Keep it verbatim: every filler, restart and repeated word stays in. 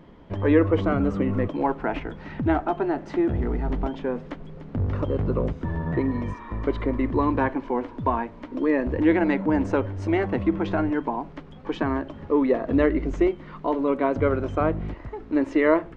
Or you're to push down on this one, you'd make more pressure. Now up in that tube here, we have a bunch of coveted little thingies, which can be blown back and forth by wind, and you're going to make wind. So Samantha, if you push down on your ball, push down on it, oh yeah, and there you can see all the little guys go over to the side, and then Sierra,